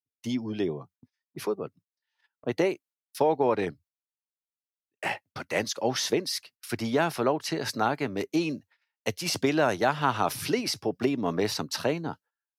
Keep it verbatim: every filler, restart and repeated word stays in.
de udlever i fodbolden. Og i dag foregår det ja, på dansk og svensk, fordi jeg har fået lov til at snakke med en af de spillere, jeg har haft flest problemer med som træner,